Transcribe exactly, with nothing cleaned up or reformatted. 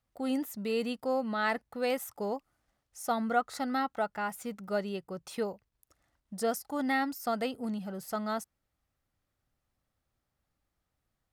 क्विन्सबेरीको मार्क्वेसको संरक्षणमा प्रकाशित गरिएको थियो, जसको नाम सधैँ उनीहरूसँग